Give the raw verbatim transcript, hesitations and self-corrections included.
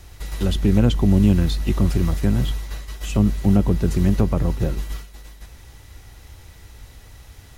Las primeras comuniones y confirmaciones son un acontecimiento parroquial.